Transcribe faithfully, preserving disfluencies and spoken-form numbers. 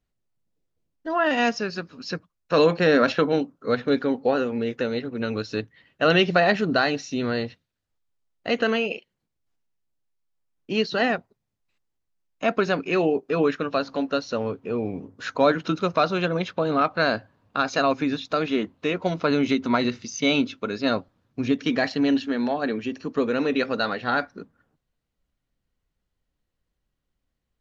Não é essa, você, você falou que eu acho que eu, con- eu acho que eu concordo meio que também com a opinião de você. Ela meio que vai ajudar em si, mas aí também isso é, é, por exemplo, eu, eu hoje quando faço computação, eu os códigos, tudo que eu faço, eu geralmente ponho lá pra, ah, sei lá, eu fiz isso de tal jeito. Ter como fazer um jeito mais eficiente, por exemplo, um jeito que gaste menos memória, um jeito que o programa iria rodar mais rápido.